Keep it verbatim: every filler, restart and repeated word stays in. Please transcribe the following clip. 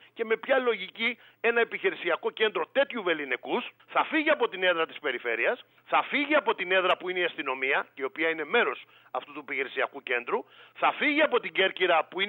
Και με ποια λογική ένα επιχειρησιακό κέντρο τέτοιου βεληνικούς θα φύγει από την έδρα της περιφέρειας, θα φύγει από την έδρα που είναι η αστυνομία, η οποία είναι μέρος αυτού του επιχειρησιακού κέντρου, θα φύγει από την Κέρκυρα που είναι